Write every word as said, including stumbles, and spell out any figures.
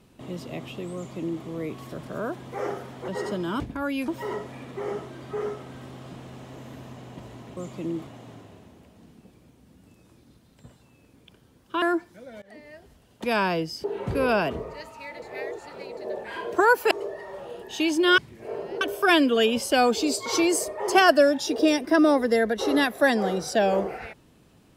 is actually working great for her. Just enough. How are you? Working. Hi. Hello. Guys, good. Just here to charge Sydney to the back. Perfect. She's not, not friendly, so she's she's tethered. She can't come over there, but she's not friendly, so.